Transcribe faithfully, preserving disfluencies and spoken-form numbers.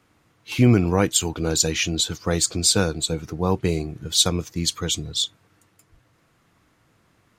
Human rights organizations have raised concerns over the well-being of some of these prisoners.